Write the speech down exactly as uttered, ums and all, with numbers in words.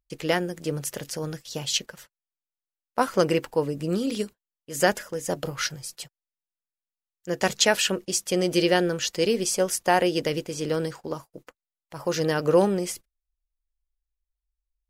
стеклянных демонстрационных ящиков. Пахло грибковой гнилью и затхлой заброшенностью. На торчавшем из стены деревянном штыре висел старый ядовито-зеленый хула-хуп, похожий на огромный